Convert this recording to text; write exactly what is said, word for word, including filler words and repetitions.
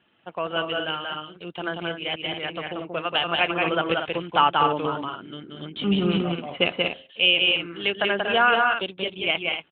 la cosa dell'eutanasia diretta, comunque vabbè, magari uno lo dà per scontato, ma non, non ci mm-hmm, sì, sì. E, l'eutanasia per via diretta